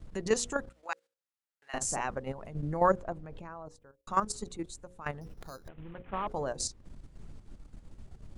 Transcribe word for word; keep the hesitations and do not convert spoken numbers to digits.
The district west of Ness Avenue and north of McAllister constitutes the finest part of the metropolis.